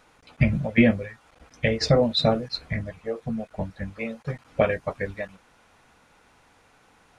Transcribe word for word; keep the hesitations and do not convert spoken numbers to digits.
En noviembre, Eiza González emergió como contendiente para el papel de Anita.